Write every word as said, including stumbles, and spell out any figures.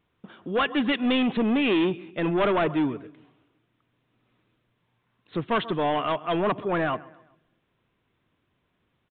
What does it mean to me, and what do I do with it? So first of all, I, I want to point out